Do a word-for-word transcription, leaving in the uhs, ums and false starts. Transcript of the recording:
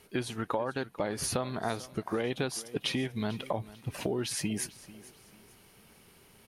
is regarded by some as the greatest achievement of the Four Seasons.